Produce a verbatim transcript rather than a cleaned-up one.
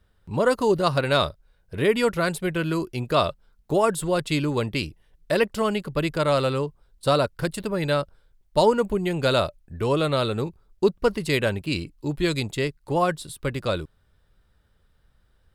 మరొక ఉదాహరణ రేడియో ట్రాన్స్మిటర్లు ఇంకా క్వార్ట్జ్ వాచీలు వంటి ఎలక్ట్రానిక్ పరికరాలలో చాలా ఖచ్చితమైన పౌనపున్యం గల డోలనాలను ఉత్పత్తి చేయడానికి ఉపయోగించే క్వార్ట్జ్ స్ఫటికాలు.